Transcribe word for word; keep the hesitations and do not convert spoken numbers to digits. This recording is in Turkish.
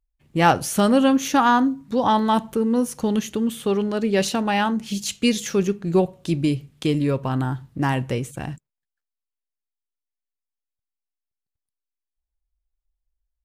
Ya sanırım şu an bu anlattığımız, konuştuğumuz sorunları yaşamayan hiçbir çocuk yok gibi geliyor bana neredeyse.